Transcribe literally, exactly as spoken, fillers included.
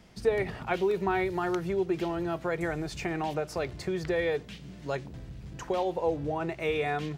Tuesday, I believe my, my review will be going up right here on this channel. That's like Tuesday at like twelve oh one a m